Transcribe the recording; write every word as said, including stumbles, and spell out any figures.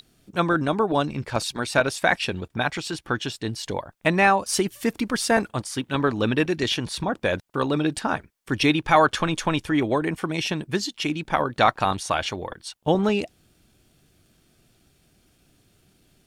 number number one in customer satisfaction with mattresses purchased in-store. And now, save fifty percent on Sleep Number limited edition smart bed for a limited time. For J D Power twenty twenty-three award information, visit j d power dot com slash awards. Only